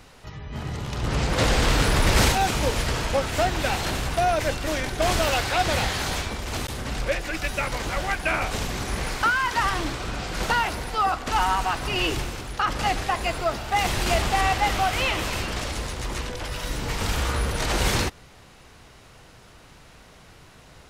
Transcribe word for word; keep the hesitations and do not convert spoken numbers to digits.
¡Cortadla! ¡Va a destruir toda la cámara! ¡Eso intentamos! ¡Aguanta! ¡Adam! ¡Esto acaba aquí! ¡Acepta que tu especie debe morir!